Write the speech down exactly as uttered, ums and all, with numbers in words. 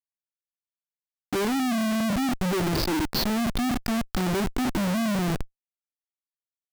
Era miembro de la selección turca piloto y número